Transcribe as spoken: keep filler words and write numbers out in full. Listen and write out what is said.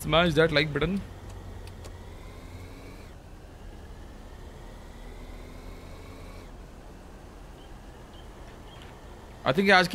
Smash that like button. I think आज